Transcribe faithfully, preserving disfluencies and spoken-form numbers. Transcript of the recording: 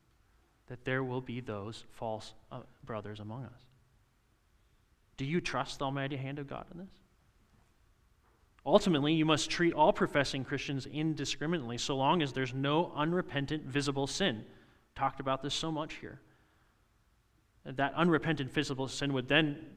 that there will be those false uh, brothers among us. Do you trust the almighty hand of God in this? Ultimately, you must treat all professing Christians indiscriminately so long as there's no unrepentant visible sin. Talked about this so much here. That unrepentant visible sin would then